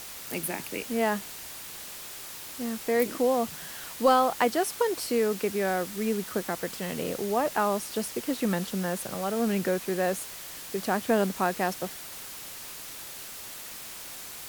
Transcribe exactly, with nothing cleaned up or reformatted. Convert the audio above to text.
Exactly. Yeah. Yeah, very cool. Well, I just want to give you a really quick opportunity. What else, just because you mentioned this, and a lot of women go through this, we've talked about it on the podcast before.